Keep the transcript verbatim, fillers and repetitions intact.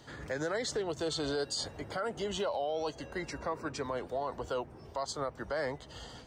And the nice thing with this is it's, it kind of gives you all like the creature comforts you might want without busting up your bank.